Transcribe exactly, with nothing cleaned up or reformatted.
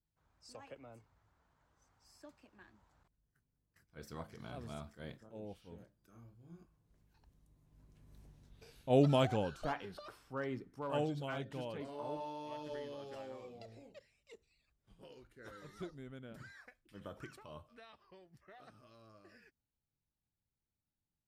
Socket Man. Socket Man. Oh, it's the Rocket Man. Wow, great. Awful. Oh, what? Oh my god. That is crazy. Bro, oh just, my god. Take... Oh. Okay. That took me a minute. Maybe by Pixar. No, bro. Uh...